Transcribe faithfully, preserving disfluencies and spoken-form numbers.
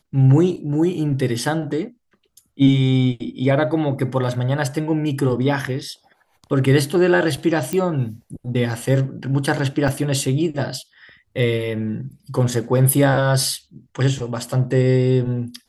muy, muy interesante. Y, y ahora como que por las mañanas tengo microviajes, porque de esto de la respiración, de hacer muchas respiraciones seguidas, eh, consecuencias, pues eso, bastante